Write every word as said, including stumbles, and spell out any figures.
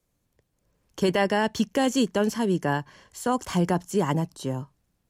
게다가 빚까지 있던 사위가 썩 달갑지 않았죠.